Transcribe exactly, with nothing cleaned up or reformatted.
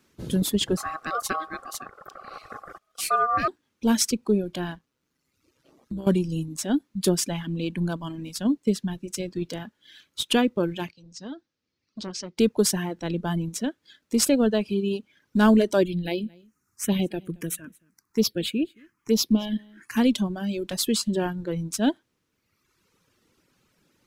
जुन स्विचको सहायता चलिरहेको छ सुरुमा प्लास्टिकको एउटा बडी लिन्छ जसलाई हामीले ढुङ्गा बनाउने छौं त्यसमाथि चाहिँ दुईटा स्ट्राइपहरु राखिन्छ जसलाई टेपको सहायताले बाँधिन्छ त्यसले गर्दाखेरि नाउलाई तैरिनलाई सहायता पुग्दछ त्यसपछि त्यसमा खाली ठाउँमा एउटा स्विच जडान गरिन्छ